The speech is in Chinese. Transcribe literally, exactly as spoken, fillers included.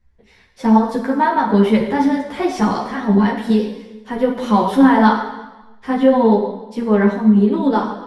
小猴子跟妈妈过去，但是太小了，它很顽皮，它就跑出来了，它就结果然后迷路了。